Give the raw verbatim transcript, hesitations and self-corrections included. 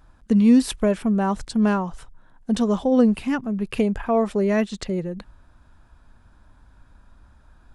The news spread from mouth to mouth, until the whole encampment became powerfully agitated.